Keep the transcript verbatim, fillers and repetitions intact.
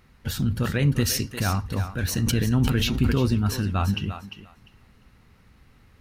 verso un torrente essiccato per sentieri non precipitosi ma selvaggi.